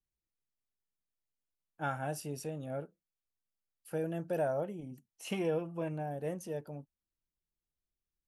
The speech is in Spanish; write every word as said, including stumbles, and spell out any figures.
Ajá, sí, señor. Fue un emperador y sí dio buena herencia, como